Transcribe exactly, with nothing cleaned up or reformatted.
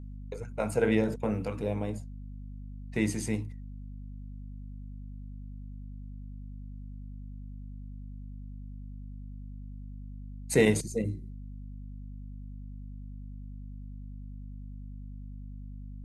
Esas están servidas con tortilla de maíz. Sí, sí, sí. Sí, sí, sí.